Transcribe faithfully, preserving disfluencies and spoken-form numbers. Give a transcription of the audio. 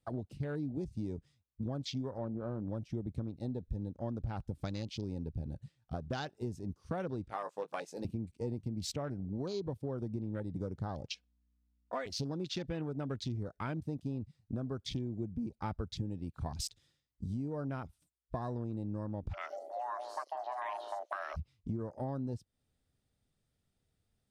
will carry with you once you are on your own, once you are becoming independent, on the path to financially independent. Uh, that is incredibly powerful advice, and it can and it can be started way before they're getting ready to go to college. All right, so let me chip in with number two here. I'm thinking number two would be opportunity cost. You are not following a normal path. You are on this